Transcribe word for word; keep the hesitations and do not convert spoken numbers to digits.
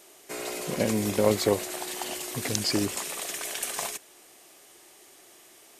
and also you can see